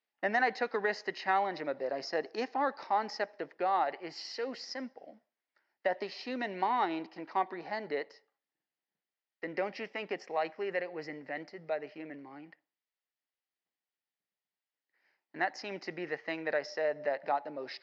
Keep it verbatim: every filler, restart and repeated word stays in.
And then I took a risk to challenge him a bit. I said, if our concept of God is so simple that the human mind can comprehend it, then don't you think it's likely that it was invented by the human mind? And that seemed to be the thing that I said that got the most